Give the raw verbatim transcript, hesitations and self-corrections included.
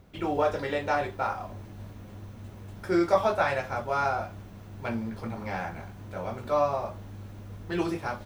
ดูว่าจะไม่เล่นได้หรือเปล่าคือก็เข้าใจนะครับว่ามันคนทำงานอะแต่ว่ามันก็ไม่รู้สิครับ